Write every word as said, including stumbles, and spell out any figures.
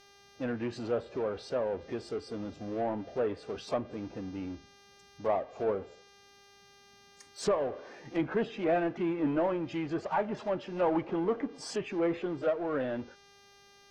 introduces us to ourselves, gets us in this warm place where something can be brought forth. So, in Christianity, in knowing Jesus, I just want you to know we can look at the situations that we're in,